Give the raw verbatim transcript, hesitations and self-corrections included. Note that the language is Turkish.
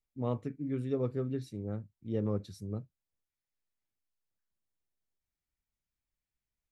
Mantıklı gözüyle bakabilirsin ya yeme açısından.